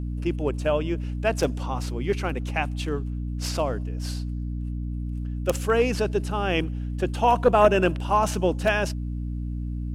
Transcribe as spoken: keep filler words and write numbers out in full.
People would tell you, that's impossible. You're trying to capture Sardis. The phrase at the time to talk about an impossible task